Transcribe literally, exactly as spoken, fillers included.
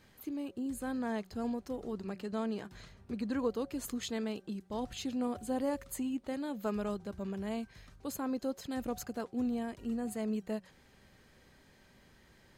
Тиме и за наактуелното од Македонија. Меѓу другото, ќе слушнеме и поопширно за реакциите на ВМРО Д П М Н Е по самитот на Европската Унија и на земјите